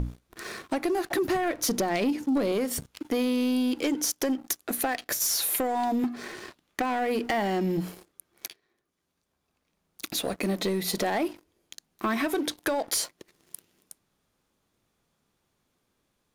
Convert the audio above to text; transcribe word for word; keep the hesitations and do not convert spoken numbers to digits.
I'm going to compare it today with the instant effects from Barry M. That's what I'm going to do today. I haven't got